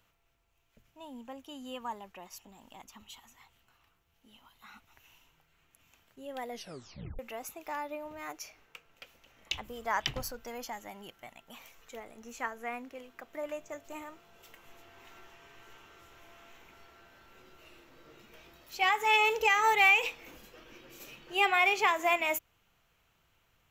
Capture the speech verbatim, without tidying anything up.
नहीं बल्कि ये वाला ड्रेस बनाएंगे आज हम शाज़ान, ये वाला, हाँ ये वाला ड्रेस निकाल रही हूँ मैं आज। अभी रात को सोते हुए शाज़ान ये पहनेंगे। चलें जी शाज़ान के लिए कपड़े ले चलते हैं हम। शाज़ान क्या हो रहा है? ये हमारे शाज़ान ऐसे